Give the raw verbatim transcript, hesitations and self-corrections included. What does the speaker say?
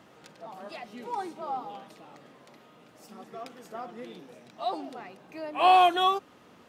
Oh, yeah, boy ball. Stop, stop hitting. Oh my goodness. Oh no!